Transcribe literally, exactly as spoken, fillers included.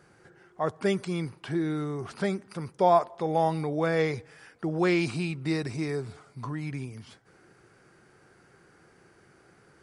are thinking to think some thoughts along the way, the way he did his greetings.